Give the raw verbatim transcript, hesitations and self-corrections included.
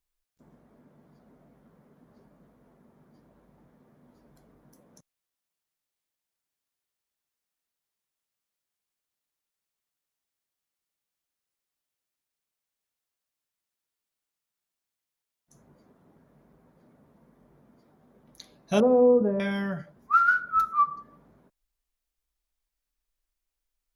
Hello there.